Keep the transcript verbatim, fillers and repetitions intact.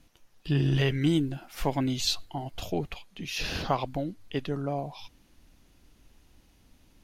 Les mines fournissent entre autres du charbon et de l'or.